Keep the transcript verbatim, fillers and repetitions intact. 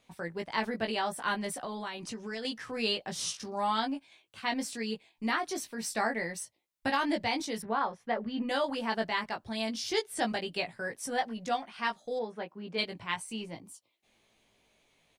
with everybody else on this O-line to really create a strong chemistry, not just for starters, but on the bench as well, so that we know we have a backup plan should somebody get hurt, so that we don't have holes like we did in past seasons.